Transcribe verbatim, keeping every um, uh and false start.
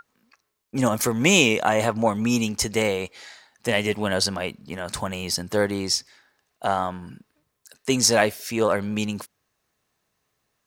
you know, and for me, I have more meaning today than I did when I was in my, you know, twenties and thirties. Um, things that I feel are meaningful